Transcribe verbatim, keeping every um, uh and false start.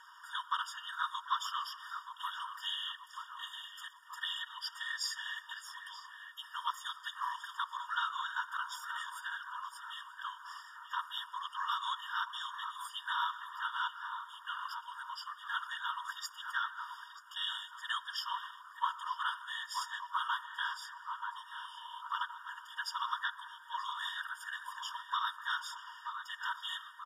para seguir dando pasos en lo que eh, creemos que es eh, el futuro. Innovación tecnológica por un lado, en la transferencia del conocimiento, también por otro lado en la biomedicina aplicada, y no nos podemos olvidar de la logística, que creo que son cuatro grandes eh, palancas como para convertir a Salamanca como polo de referencia. Son palancas que también